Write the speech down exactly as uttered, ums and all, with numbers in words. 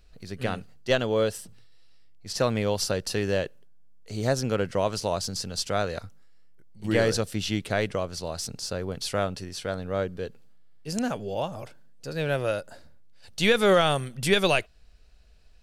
He's a gun. Mm. Down to earth. He's telling me also too that he hasn't got a driver's license in Australia. He really? goes off his U K driver's license, so he went straight onto the Australian road. But isn't that wild? Doesn't even have a. Do you ever um? Do you ever like